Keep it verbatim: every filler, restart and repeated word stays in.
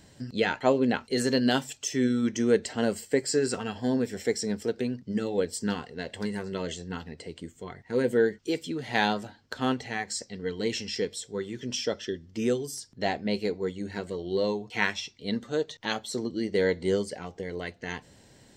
Yeah, probably not. Is it enough to do a ton of fixes on a home if you're fixing and flipping? No, it's not. That twenty thousand dollars is not going to take you far. However, if you have contacts and relationships where you can structure deals that make it where you have a low cash input, absolutely there are deals out there like that.